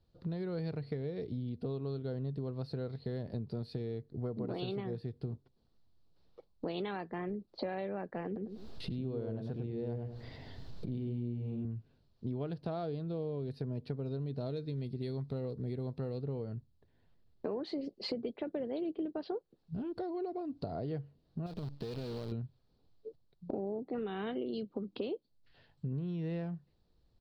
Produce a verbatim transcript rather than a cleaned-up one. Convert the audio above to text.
negro es R G B y todo lo del gabinete igual va a ser R G B, entonces voy a poder hacer eso que Buena, decís tú. buena, bacán, se va a ver bacán. Sí, weón, esa es la idea. Y igual estaba viendo que se me echó a perder mi tablet y me quería comprar, me quiero comprar otro, weón. Oh, se, se te echó a perder, ¿y qué le pasó? Ah, cagó la pantalla. Una tontera igual. Oh, qué mal, ¿y por qué? Ni idea.